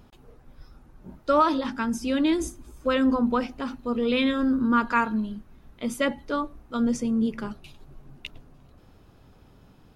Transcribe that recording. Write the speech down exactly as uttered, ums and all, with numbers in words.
Todas las canciones fueron compuestas por Lennon-McCartney, excepto donde se indica.